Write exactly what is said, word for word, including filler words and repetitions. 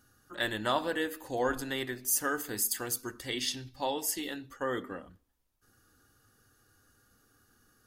an innovative coordinated surface transportation policy and program.